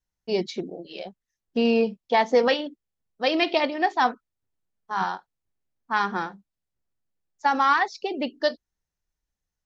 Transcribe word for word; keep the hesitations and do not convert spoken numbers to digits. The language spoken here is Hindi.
ये अच्छी मूवी है कि कैसे वही वही मैं कह रही हूँ ना सम, हाँ हाँ हाँ, समाज की दिक्कत,